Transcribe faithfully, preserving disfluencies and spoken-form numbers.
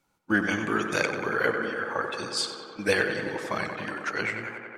Remember that wherever your heart is, there you will find your treasure.